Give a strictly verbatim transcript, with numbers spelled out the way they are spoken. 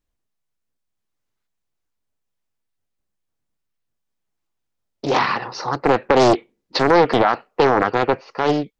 いやー、でもそうなったらやっぱり、超能力があってもなかなか使い